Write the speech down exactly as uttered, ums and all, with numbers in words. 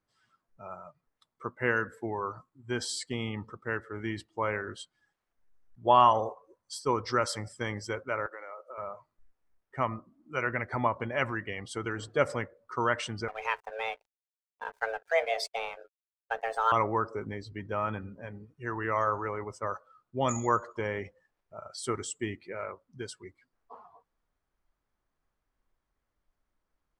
uh, prepared for this scheme, prepared for these players, while still addressing things that, that are going to uh, come that are going to come up in every game. So there's definitely corrections that we have to make uh, from the previous game, but there's a lot of work that needs to be done. And, and here we are really with our one work day, uh, so to speak, uh, this week.